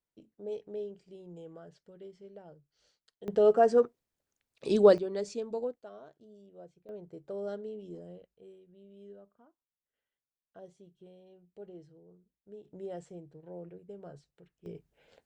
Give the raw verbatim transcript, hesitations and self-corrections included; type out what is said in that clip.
me, me incliné más por ese lado. En todo caso, igual yo nací en Bogotá y básicamente toda mi vida he, he vivido acá, así que por eso mi, mi acento rolo y demás, porque